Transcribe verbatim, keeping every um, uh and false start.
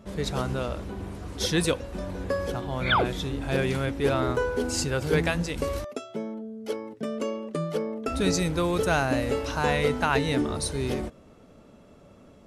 非常的持久，然后呢，还是还有因为碧浪洗得特别干净。最近都在拍大雁嘛，所以